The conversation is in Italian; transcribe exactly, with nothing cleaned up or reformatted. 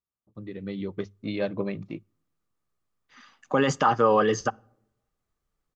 approfondire meglio questi argomenti. Qual è stato l'esame?